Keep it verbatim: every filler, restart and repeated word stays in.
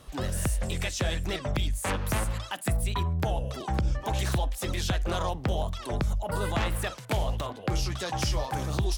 І качають не біцепс, а циці і попу, поки хлопці біжать на роботу, обливаються потом, пишуть отчоти, глушать